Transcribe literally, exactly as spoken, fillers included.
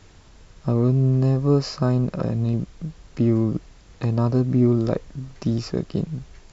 I will never sign any bill another bill like this again